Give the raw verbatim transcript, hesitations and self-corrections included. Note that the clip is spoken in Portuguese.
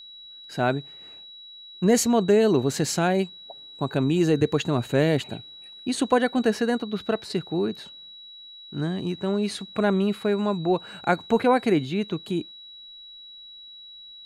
sabe? Nesse modelo, você sai com a camisa e depois tem uma festa. Isso pode acontecer dentro dos próprios circuitos, né? Então isso para mim foi uma boa, porque eu acredito que